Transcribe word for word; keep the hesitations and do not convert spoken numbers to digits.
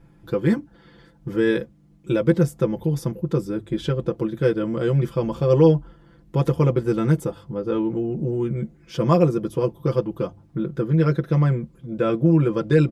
קווים, ולאבד את המקור הסמכות הזה, כי שרת הפוליטיקאית, היום, היום נבחר, מחר לא, פה אתה יכול לאבד את זה לנצח, והוא הוא, הוא שמר על זה בצורה כל כך אדוקה. תביני רק עד כמה הם דאגו לבדל